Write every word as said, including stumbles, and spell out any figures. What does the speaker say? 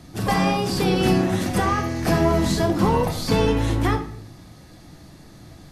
飞行，大口深呼吸。